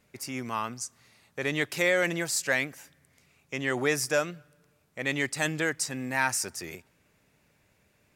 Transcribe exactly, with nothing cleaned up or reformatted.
to you, moms, that in your care and in your strength, in your wisdom and in your tender tenacity,